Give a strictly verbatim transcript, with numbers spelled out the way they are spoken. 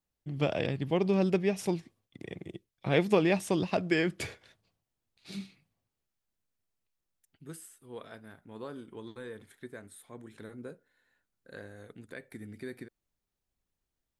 بقى يعني برضه هل ده بيحصل؟ يعني هيفضل يحصل لحد امتى؟ بص، هو انا موضوع ال- والله يعني فكرتي عن الصحاب والكلام ده، آه، متاكد ان كده كده